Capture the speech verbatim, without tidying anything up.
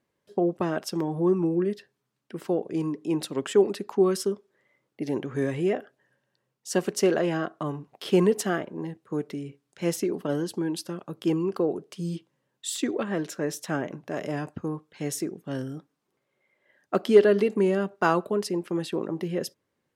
brugbart som overhovedet muligt. Du får en introduktion til kurset, det er den du hører her. Så fortæller jeg om kendetegnene på det passive vredesmønster og gennemgår de syvoghalvtreds tegn, der er på passiv vrede. Og giver dig lidt mere baggrundsinformation om det her